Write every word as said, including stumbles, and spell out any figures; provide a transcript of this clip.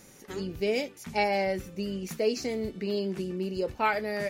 event as the station being the media partner